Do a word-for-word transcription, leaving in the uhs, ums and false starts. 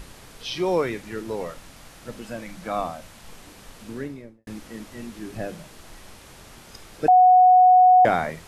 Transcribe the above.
joy of your Lord, representing God. Bring him in, in, into heaven. But guy